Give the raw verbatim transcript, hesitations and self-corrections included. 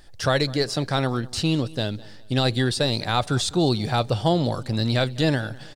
Try to get some kind of routine with them. You know, like you were saying, after school, you have the homework and then you have dinner.